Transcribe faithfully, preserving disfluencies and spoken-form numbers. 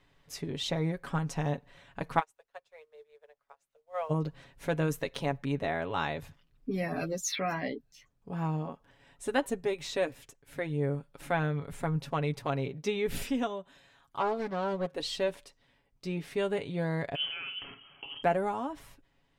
to share your content across the country and maybe even across the world for those that can't be there live. Yeah, that's right. Wow. So that's a big shift for you from from twenty twenty. Do you feel, all in all with the shift, do you feel that you're better off